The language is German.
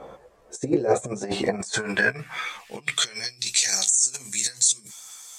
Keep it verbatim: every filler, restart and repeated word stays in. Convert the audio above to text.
Sie lassen sich entzünden und können die Kerze wieder zum